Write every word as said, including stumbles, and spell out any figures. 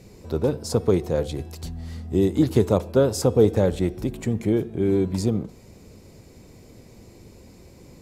Da SAPA'yı tercih ettik. E, ilk etapta SAPA'yı tercih ettik çünkü e, bizim